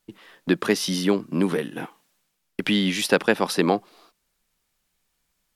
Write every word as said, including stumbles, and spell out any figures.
de précisions nouvelles. Et puis juste après, forcément,